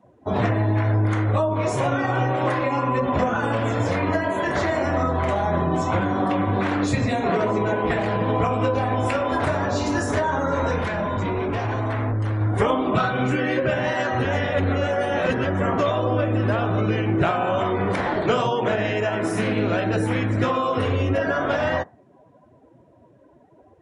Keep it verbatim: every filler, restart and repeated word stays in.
The streets go